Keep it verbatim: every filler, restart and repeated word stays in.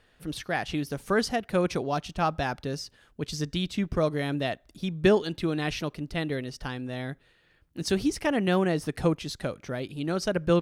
from scratch. He was the first head coach at Ouachita Baptist, which is a D two program that he built into a national contender in his time there. And so he's kind of known as the coach's coach, right? He knows how to build